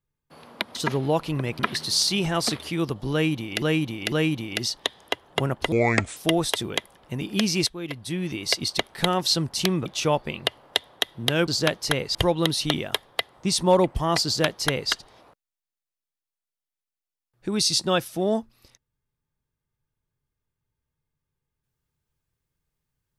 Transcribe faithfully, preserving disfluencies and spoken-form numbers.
to the locking mechanism is to see how secure the blade is, blade is, blade is when applying force to it. And the easiest way to do this is to carve some timber chopping. No does that test. Problems here. This model passes that test. Who is this knife for?